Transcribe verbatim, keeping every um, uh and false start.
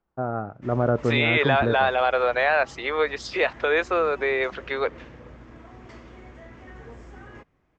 la, la maratoneada Sí, la, la, completa. la maratoneada, sí, pues yo sí, hasta de eso, de, porque